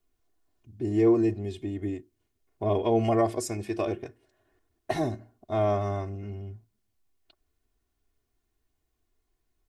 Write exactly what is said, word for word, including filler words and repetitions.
بيولد مش بيبيض. واو، اول مره اعرف اصلا ان في طائر كده. أم...